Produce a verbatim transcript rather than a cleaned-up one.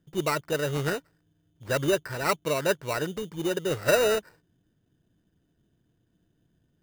की बात कर रहे हैं, जब यह खराब प्रोडक्ट वारंटी पीरियड में है